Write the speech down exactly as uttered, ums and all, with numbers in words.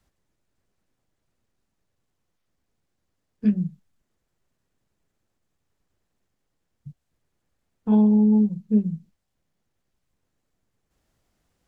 음. 어, 음.